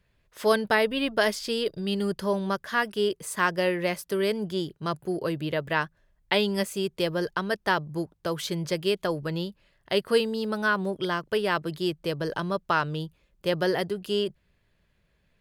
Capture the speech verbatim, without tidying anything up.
Phone ꯄꯥꯏꯕꯤꯔꯤꯕ ꯑꯁꯤ ꯃꯤꯅꯨꯊꯣꯡ ꯃꯈꯥꯒꯤ ꯁꯥꯒꯔ ꯔꯦꯁꯇꯨꯔꯦꯟꯒꯤ ꯃꯄꯨ ꯑꯣꯏꯕꯤꯔꯕ꯭ꯔꯥ? ꯑꯩ ꯉꯁꯤ ꯇꯦꯕꯜ ꯑꯃꯇ ꯕꯨꯛ ꯇꯧꯁꯤꯟꯖꯒꯦ ꯇꯧꯕꯅꯤ, ꯑꯩꯈꯣꯏ ꯃꯤ ꯃꯉꯥꯃꯨꯛ ꯂꯥꯛꯄ ꯌꯥꯕꯒꯤ ꯇꯦꯕꯜ ꯑꯃ ꯄꯥꯝꯃꯤ, ꯇꯦꯕꯜ ꯑꯗꯨꯒꯤ